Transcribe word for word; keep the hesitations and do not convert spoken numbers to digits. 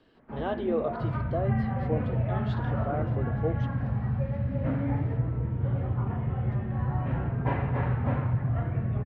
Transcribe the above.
Radioactiviteit vormt een ernstig gevaar voor de volksgezondheid.